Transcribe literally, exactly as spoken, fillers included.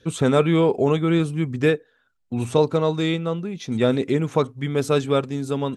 Bu senaryo ona göre yazılıyor. Bir de ulusal kanalda yayınlandığı için yani en ufak bir mesaj verdiğin zaman